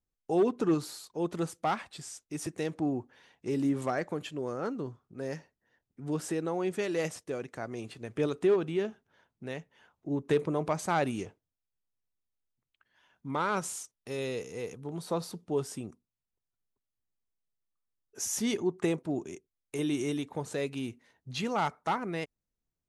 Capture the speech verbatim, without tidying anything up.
outros outras partes, esse tempo ele vai continuando, né? Você não envelhece teoricamente, né? Pela teoria, né? O tempo não passaria. Mas é, é, vamos só supor assim, se o tempo ele ele consegue dilatar, né?